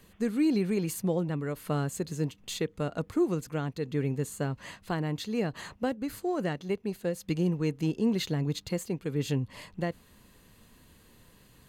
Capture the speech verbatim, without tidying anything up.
the really, really small number of uh, citizenship uh, approvals granted during this uh, financial year. But before that, let me first begin with the English language testing provision that